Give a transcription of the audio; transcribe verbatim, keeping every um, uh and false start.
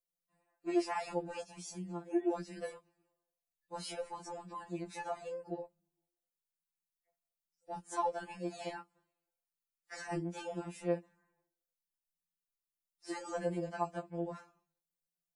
为啥有畏惧心呢？我觉得我学佛这么多年，知道因果，我造的那个业啊，肯定是最恶的那个道等我。